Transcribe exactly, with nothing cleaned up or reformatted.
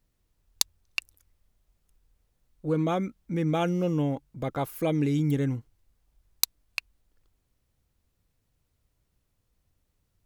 Wema memano no bakaflam lei nyirenu.